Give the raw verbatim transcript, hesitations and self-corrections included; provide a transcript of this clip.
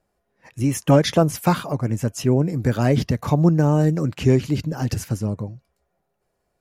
Sie ist Deutschlands Fachorganisation im Bereich der kommunalen und kirchlichen Altersversorgung.